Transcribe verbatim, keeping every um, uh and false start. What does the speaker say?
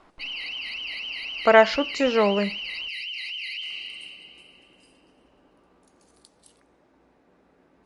Парашют тяжелый.